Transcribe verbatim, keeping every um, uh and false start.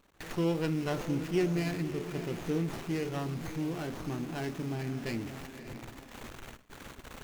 Autoren lassen viel mehr Interpretationsspielraum zu, als man allgemein denkt.